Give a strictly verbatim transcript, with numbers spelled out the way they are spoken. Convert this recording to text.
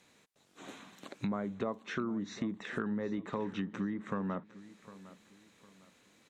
My doctor received her medical degree from a